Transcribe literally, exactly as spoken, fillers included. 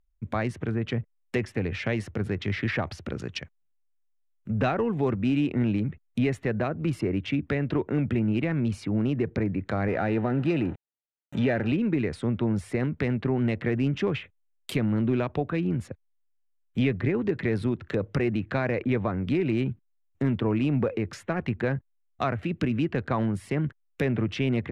paisprezece, textele șaisprezece și șaptesprezece. Darul vorbirii în limbi este dat bisericii pentru împlinirea misiunii de predicare a Evangheliei, iar limbile sunt un semn pentru necredincioși, chemându-i la pocăință. E greu de crezut că predicarea Evangheliei într-o limbă extatică ar fi privită ca un semn pentru cei necredincioși.